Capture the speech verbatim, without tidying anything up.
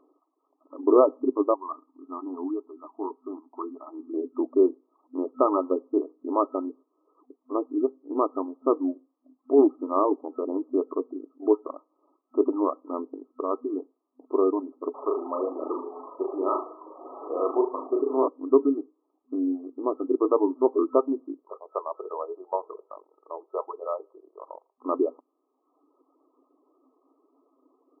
Brojač pripadavala za one uvjete za Hall of Fame koji igra N two K, ne sam na dvadeset šest. Ima sam ih, znači, ima sam ih sad u polufinalu konferencije protiv Bostona. četiri nula nam se ispratili, u prvoj rundi protiv Miami. Boston četiri nula smo dobili i ima sam triple double u svakoj utakmici, kad sam sad napravio ovaj reboundove sam naučio bolje raditi i ono, nabijam.